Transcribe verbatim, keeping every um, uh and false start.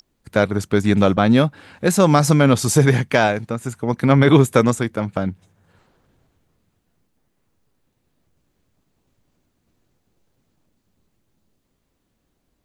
estar después yendo al baño. Eso más o menos sucede acá, entonces como que no me gusta, no soy tan fan.